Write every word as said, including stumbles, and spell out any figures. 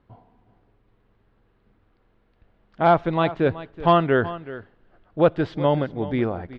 I often like to ponder what this moment will be like.